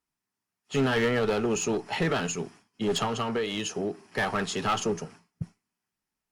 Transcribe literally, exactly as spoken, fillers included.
近来原有的路树、黑板树也常常被移除，改换其他树种。